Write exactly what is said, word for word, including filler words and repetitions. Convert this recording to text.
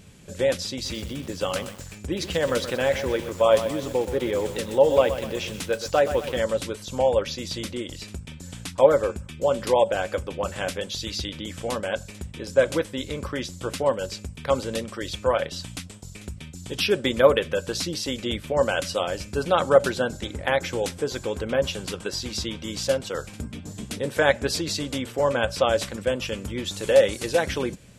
Advanced C C D design, these cameras can actually provide usable video in low-light conditions that stifle cameras with smaller C C Ds. However, one drawback of the one half inch C C D format is that with the increased performance comes an increased price. It should be noted that the C C D format size does not represent the actual physical dimensions of the C C D sensor. In fact, the C C D format size convention used today is actually